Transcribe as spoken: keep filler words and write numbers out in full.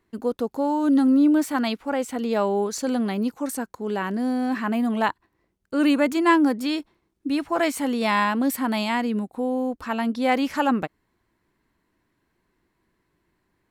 गथ'खौ नोंनि मोसानाय फरायसालियाव सोलोंनायनि खर्साखौ लानो हानाय नंला। ओरैबादि नाङो दि बे फरायसालिआ मोसानाय आरिमुखौ फालांगियारि खालामबाय।